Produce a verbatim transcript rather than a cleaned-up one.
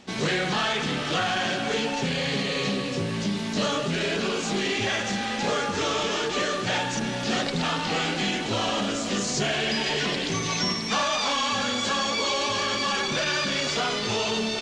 We're mighty glad we came. The fiddles we ate were good, you bet. The company was the same.